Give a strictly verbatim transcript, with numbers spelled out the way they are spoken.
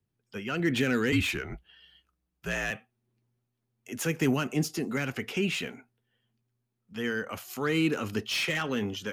the younger generation that it's like they want instant gratification. They're afraid of the challenge that